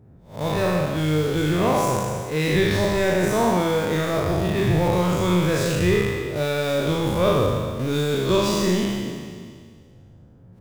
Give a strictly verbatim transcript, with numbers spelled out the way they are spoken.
En termes de, de violence. Et le trente et un décembre, il en a profité pour encore une fois nous inciter euh, d'homophobes, d'antisémites.